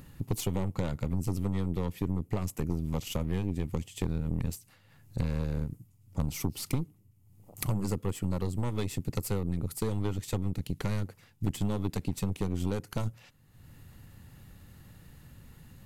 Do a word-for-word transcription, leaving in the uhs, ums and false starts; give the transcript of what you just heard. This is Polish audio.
potrzebowałem kajaka, więc zadzwoniłem do firmy Plastex w Warszawie, gdzie właścicielem jest pan Szubski. On mnie zaprosił na rozmowę i się pyta, co ja od niego chcę. Ja mówię, że chciałbym taki kajak wyczynowy, taki cienki jak żyletka.